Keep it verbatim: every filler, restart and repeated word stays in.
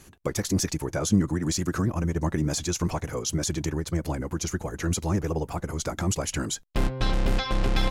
By texting sixty-four thousand, you agree to receive recurring automated marketing messages from Pocket Host. Message and data rates may apply. No purchase required. Terms apply. Available at pocket host dot com slash terms.